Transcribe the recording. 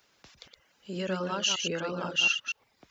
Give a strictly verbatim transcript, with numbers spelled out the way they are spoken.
Ералаш, Ералаш.